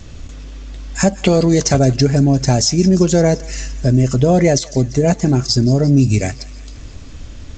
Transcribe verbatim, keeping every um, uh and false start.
حتی روی توجه ما تأثیر می‌گذارد و مقداری از قدرت مغز ما را می‌گیرد.